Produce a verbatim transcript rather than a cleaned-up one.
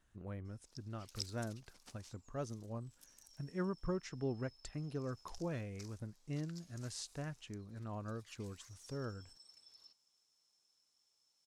Weymouth did not present, like the present one, an irreproachable rectangular quay with an inn and a statue in honor of George the Third.